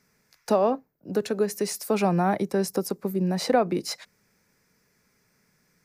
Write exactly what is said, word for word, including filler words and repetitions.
to, do czego jesteś stworzona i to jest to, co powinnaś robić.